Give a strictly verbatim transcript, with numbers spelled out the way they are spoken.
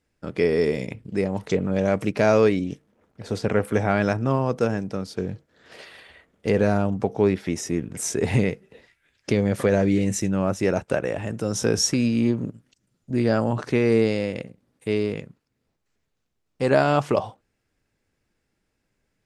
¿no? Que digamos que no era aplicado y eso se reflejaba en las notas, entonces era un poco difícil se- que me fuera bien si no hacía las tareas. Entonces sí, digamos que eh, era flojo.